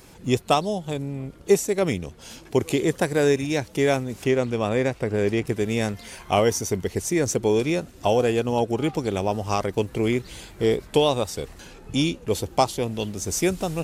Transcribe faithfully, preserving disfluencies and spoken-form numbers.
Y estamos en ese camino, porque estas graderías que eran, que eran de madera, estas graderías que tenían, a veces se envejecían, se podrían, ahora ya no va a ocurrir porque las vamos a reconstruir eh, todas de acero. Y los espacios en donde se sientan